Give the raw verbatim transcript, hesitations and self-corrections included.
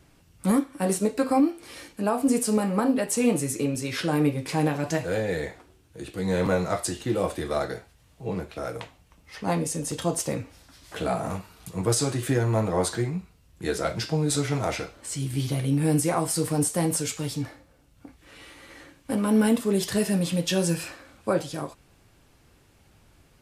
Na, alles mitbekommen? Dann laufen Sie zu meinem Mann und erzählen Sie es ihm, Sie schleimige kleine Ratte. Hey, ich bringe immerhin achtzig Kilo auf die Waage. Ohne Kleidung. Schleimig sind Sie trotzdem. Klar. Und was sollte ich für Ihren Mann rauskriegen? Ihr Seitensprung ist ja schon Asche. Sie Widerling, hören Sie auf, so von Stan zu sprechen. Mein Mann meint wohl, ich treffe mich mit Joseph. Wollte ich auch.